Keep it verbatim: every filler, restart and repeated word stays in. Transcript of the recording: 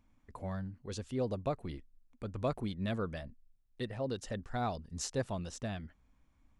The corn was a field of buckwheat, but the buckwheat never bent. It held its head proud and stiff on the stem.